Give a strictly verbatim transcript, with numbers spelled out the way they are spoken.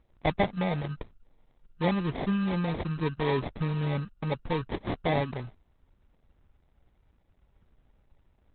At that moment, one of the senior messenger boys came in and approached Spargo.